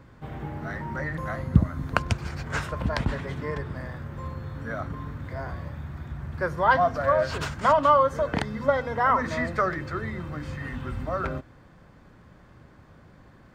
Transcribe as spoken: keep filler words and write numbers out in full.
I ain't made it, I ain't going to. It's the fact that they did it, man. Yeah. God. Because life My is bad. precious. No, no, it's yeah. okay. You letting it out, I mean, man. She's thirty-three when she was murdered.